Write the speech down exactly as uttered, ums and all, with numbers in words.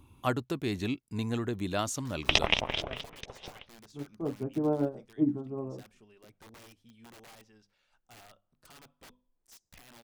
അടുത്ത പേജിൽ നിങ്ങളുടെ വിലാസം നൽകുക.